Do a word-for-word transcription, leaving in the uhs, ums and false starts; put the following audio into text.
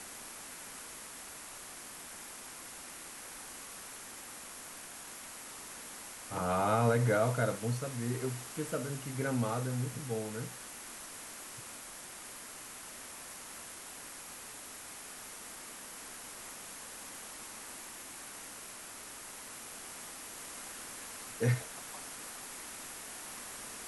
Ah, legal, cara, bom saber. Eu fiquei sabendo que Gramado é muito bom, né?